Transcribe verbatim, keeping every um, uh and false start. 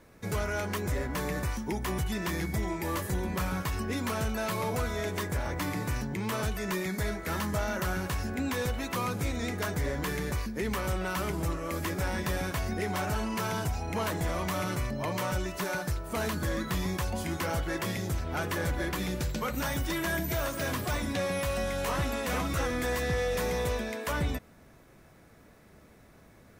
Gwara m ngeme ukwu gị na-egbu m ofuma ịma na onye dị ka gị mma gị na-eme m ka mbara nne biko gịnị ka ga-eme ịma na hụrụ gị n'anya ịmara mma nwanyị ọma ọmalịcha fine baby sugar baby aja baby but Nigerian girls them fine fine